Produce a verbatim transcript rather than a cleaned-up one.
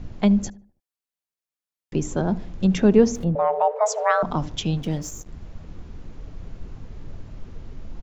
and officer introduced in the latest round of changes.